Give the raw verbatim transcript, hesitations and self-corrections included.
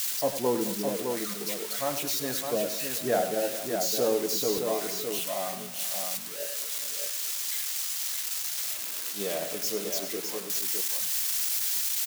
uploaded into uploaded into consciousness, but yeah, that yeah, so it's so it's so um, um, yeah, it's a it's a good one, it's a good one.